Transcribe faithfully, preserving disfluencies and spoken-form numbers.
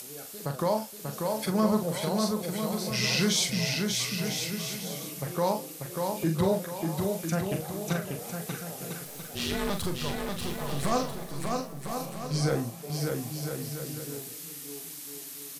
D'accord, d'accord. Fais-moi un peu confiance. Fais-moi un peu confiance. Je suis, je suis, je suis, je suis. D'accord, d'accord. Et donc, et donc, t'inquiète, t'inquiète, t'inquiète. J'ai un autre plan, un autre plan. vingt, vingt, vingt, Isaïe, Isaïe, Isaïe, Isaïe.